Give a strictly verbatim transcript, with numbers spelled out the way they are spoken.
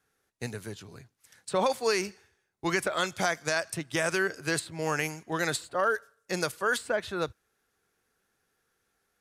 individually. So hopefully we'll get to unpack that together this morning. We're going to start in the first section of the